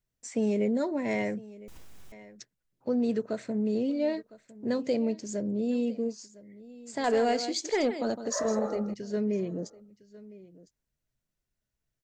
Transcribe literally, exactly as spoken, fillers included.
Sim, ele não é unido com a família, não tem muitos amigos. Sabe, eu acho estranho quando a pessoa não tem muitos amigos.